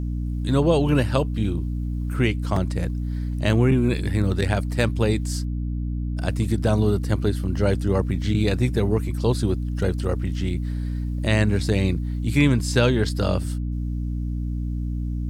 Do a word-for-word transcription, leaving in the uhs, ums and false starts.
you know what, we're going to help you create content. And we're even, you know, they have templates. I think you can download the templates from DriveThruRPG. I think they're working closely with DriveThruRPG. And they're saying you can even sell your stuff